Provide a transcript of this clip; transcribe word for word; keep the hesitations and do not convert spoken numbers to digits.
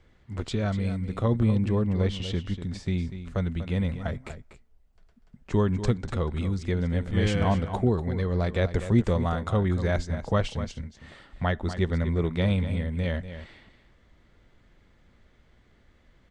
But yeah, I mean, the Kobe and Jordan relationship, you can see from the beginning, like, Jordan took the Kobe. He was giving them information yeah, on the court when they were like at the free throw line. Kobe was asking them questions, and Mike was giving them little game here and there.